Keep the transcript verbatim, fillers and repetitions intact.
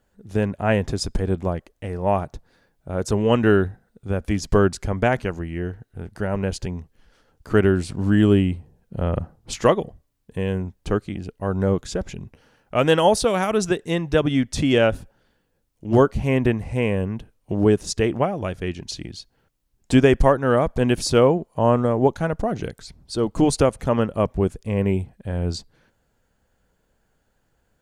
than I anticipated, like a lot. Uh, it's a wonder that these birds come back every year. Uh, ground nesting critters really uh, struggle, and turkeys are no exception. And then also, how does the N W T F work hand in hand with state wildlife agencies? Do they partner up, and if so, on uh, what kind of projects? So cool stuff coming up with Annie as